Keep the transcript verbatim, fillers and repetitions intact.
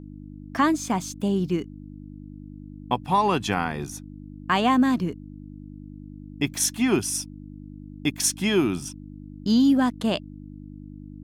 感謝している。apologize 謝る。excuse excuse 言い訳。